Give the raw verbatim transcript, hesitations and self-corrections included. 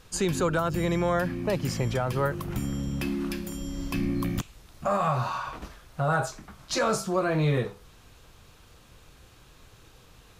Seems so daunting anymore. Thank you, Saint John's wort. Ah, oh, now that's just what I needed.